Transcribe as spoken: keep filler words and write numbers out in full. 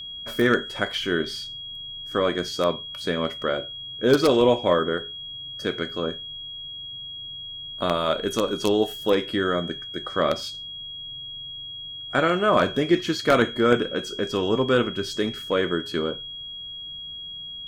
Favorite textures for like a sub sandwich bread. It is a little harder, typically. Uh, it's a it's a little flakier on the the crust. I don't know. I think it's just got a good. It's it's a little bit of a distinct flavor to it.